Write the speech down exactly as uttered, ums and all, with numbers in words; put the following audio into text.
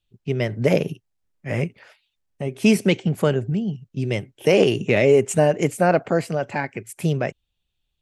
you meant they, right? Like he's making fun of me, you meant they, right? It's not, it's not a personal attack, it's team by